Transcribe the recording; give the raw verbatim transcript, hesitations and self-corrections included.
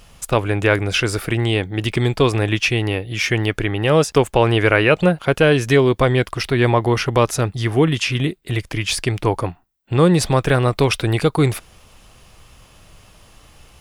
ставлен диагноз шизофрения, медикаментозное лечение еще не применялось, то вполне вероятно, хотя сделаю пометку, что я могу ошибаться, его лечили электрическим током. Но несмотря на то, что никакой информации